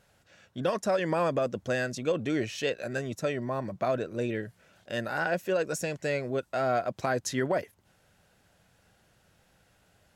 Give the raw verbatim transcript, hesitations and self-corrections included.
You don't tell your mom about the plans. You go do your shit, and then you tell your mom about it later. And I feel like the same thing would uh, apply to your wife.